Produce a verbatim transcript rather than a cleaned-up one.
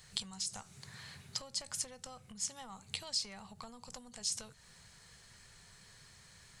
来ました。到着すると娘は教師や他の子供たちと